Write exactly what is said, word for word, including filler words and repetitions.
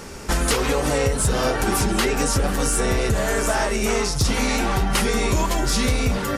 Throw your hands up if you niggas represent. Everybody is G V G.